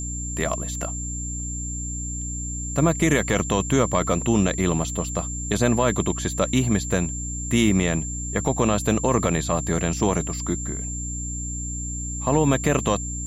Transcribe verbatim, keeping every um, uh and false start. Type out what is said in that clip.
potentiaalista. Tämä kirja kertoo työpaikan tunneilmastosta ja sen vaikutuksista ihmisten, tiimien ja kokonaisten organisaatioiden suorituskykyyn. Haluamme kertoa